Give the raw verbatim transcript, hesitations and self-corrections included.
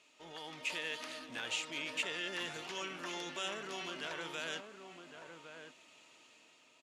که نشمی که گل رو برم در ود